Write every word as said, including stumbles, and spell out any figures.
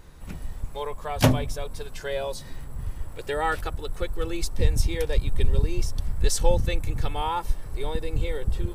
motocross bikes out to the trails. But there are a couple of quick release pins here that you can release. This whole thing can come off. The only thing here are two